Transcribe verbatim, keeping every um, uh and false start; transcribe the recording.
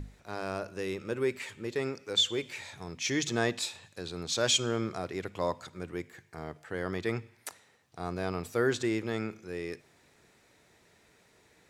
Uh, the midweek meeting this week on Tuesday night is in the session room at eight o'clock, midweek uh, prayer meeting. And then on Thursday evening, the